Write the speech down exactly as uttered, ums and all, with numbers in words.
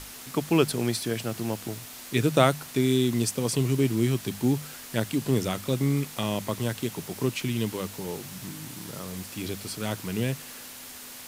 kopule, co umísťuješ na tu mapu. Je to tak, ty města vlastně můžou být dvojího typu, nějaký úplně základní a pak nějaký jako pokročilý, nebo jako, já nevím, v té hře to se tak jmenuje.